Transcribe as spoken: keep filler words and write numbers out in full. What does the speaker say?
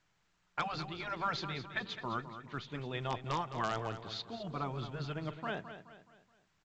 I was at the University of Pittsburgh, interestingly enough, not where I went to school, but I was visiting a friend.